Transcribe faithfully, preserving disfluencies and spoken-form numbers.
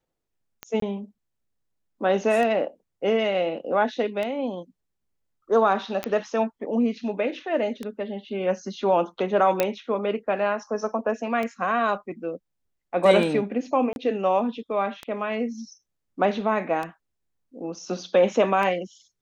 sim. Mas é, é, eu achei bem. Eu acho, né, que deve ser um, um ritmo bem diferente do que a gente assistiu ontem, porque geralmente filme americano as coisas acontecem mais rápido. Agora, filme, Sim. principalmente nórdico, eu acho que é mais, mais devagar. O suspense é mais.